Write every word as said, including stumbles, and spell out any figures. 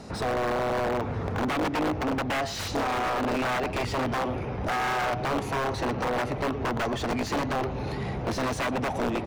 So, ang dami din pangbabash na nangyari kay Senador uh, Tulfo, Senator Raffy Tulfo bago siya naging senador, na sinasabi daw kung